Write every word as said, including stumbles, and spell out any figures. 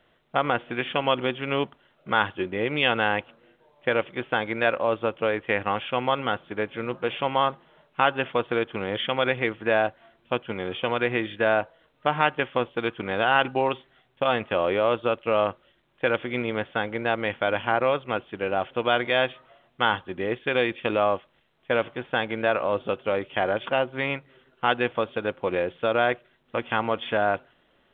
و مسیر شمال به جنوب محدوده میانک. ترافیک سنگین در آزادراه تهران شمال مسیر جنوب به شمال، حد فاصله تونل شماره هفده تا تونل شماره هجده و حد فاصله تونل البرز تا انتهای آزادراه. ترافیک نیمه سنگین در محور هراز مسیر رفت و برگشت محدوده سرای چلاف. ترافیک سنگین در آزادراه کرج قزوین حد فاصله پل استارک تا کمال شهر.